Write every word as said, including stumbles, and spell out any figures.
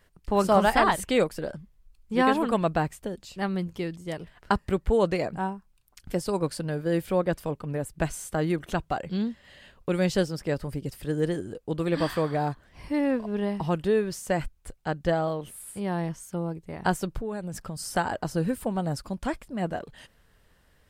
på en Sara konsert. Älskar ju också det. Du ja, kanske får hon... komma backstage. Nej men gud, hjälp. Apropå det. Ja. För jag såg också nu, vi har ju frågat folk om deras bästa julklappar. Mm. Och det var en tjej som skrev att hon fick ett frieri. Och då vill jag bara fråga, hur? Har du sett Adele's? Ja, jag såg det. Alltså på hennes konsert. Alltså hur får man ens kontakt med Adele?